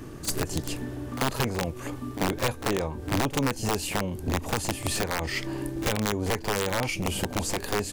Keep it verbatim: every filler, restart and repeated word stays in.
statique. Autre exemple, le R P A, l'automatisation des processus R H, permet aux acteurs R H de se consacrer